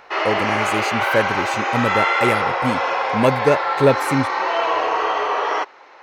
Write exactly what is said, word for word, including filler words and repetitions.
organisation federation ꯑꯃꯗ ꯑꯌꯥꯕ ꯄꯤ, ꯃꯗꯨꯗ ꯀ꯭ꯂꯕꯁꯤꯡ